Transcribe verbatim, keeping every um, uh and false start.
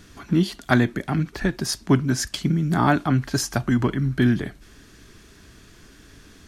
Nicht alle Beamte des Bundeskriminalamtes darüber im Bilde.